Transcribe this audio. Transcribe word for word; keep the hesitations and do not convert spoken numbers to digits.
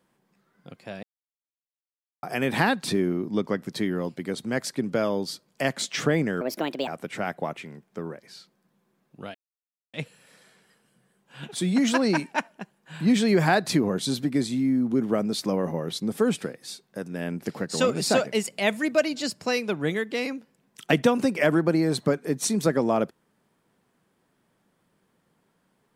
Okay. And it had to look like the two-year-old because Mexican Belle's ex-trainer was going to be at the track watching the race. Right. So usually, usually you had two horses because you would run the slower horse in the first race and then the quicker so, one in the second. So is everybody just playing the ringer game? I don't think everybody is, but it seems like a lot of